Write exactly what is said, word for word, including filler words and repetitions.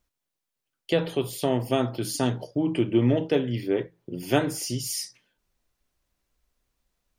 quatre cent vingt-cinq route de Montalivet, vingt-six